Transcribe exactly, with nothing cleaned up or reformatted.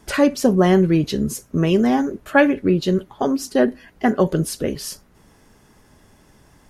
Types of land regions: mainland, private region, homestead, and open space.